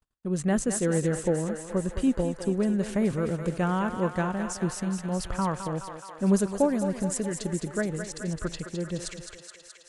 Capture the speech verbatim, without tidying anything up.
It was necessary, therefore, for the people to win the favor of the god or goddess who seemed most powerful and was accordingly considered to be the greatest in a particular district.